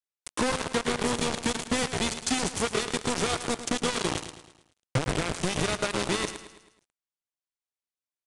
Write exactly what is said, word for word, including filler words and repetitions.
Сколько мы будем терпеть бесчинство этих ужасных чудовищ? Когда съедят они весь